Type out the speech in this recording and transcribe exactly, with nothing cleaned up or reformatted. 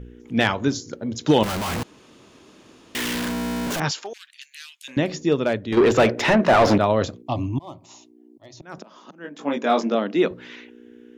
Now, this I mean, it's blowing my mind. Fast forward, and now the next deal that I do is like ten thousand dollars a month, right? So now it's a one hundred twenty thousand dollars deal.